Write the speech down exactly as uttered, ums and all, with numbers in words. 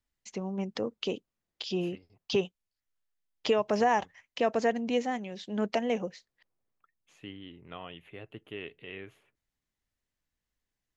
este momento, ¿qué, qué, Sí, qué, qué va a pasar? total. ¿Qué va a pasar en diez años? No tan lejos. Sí, no, y fíjate que es